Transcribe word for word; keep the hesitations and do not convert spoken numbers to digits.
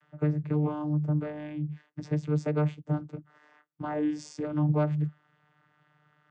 Uma coisa que eu amo também, não sei se você gosta tanto, mas eu não gosto de